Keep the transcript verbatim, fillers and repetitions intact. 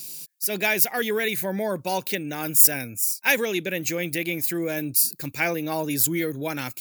So guys, are you ready for more Balkan nonsense? I've really been enjoying digging through and compiling all these weird one-off